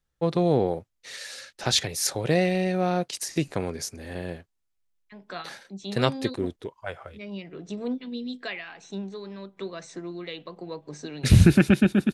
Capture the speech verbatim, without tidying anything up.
ほど。確かにそれはきついかもですね。なんか、自ってなっ分の、てくると、はいはい。何やろ、自分の耳から心臓の音がするぐらいバクバクするんですよ。